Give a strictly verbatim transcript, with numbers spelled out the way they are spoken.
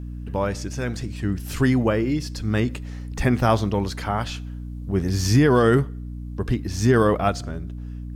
device. It's going to take you through three ways to make ten thousand dollars cash with zero, repeat, zero ad spend.